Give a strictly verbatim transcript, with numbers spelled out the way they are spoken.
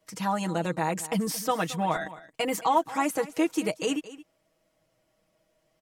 Italian leather bags, and so much more. And it's all priced at fifty to eighty